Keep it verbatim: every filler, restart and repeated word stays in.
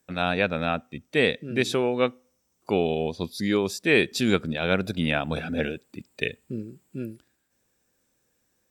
なやだなって言って、うん、で小学校を卒業して中学に上がるときにはもうやめるって言って、うんうん、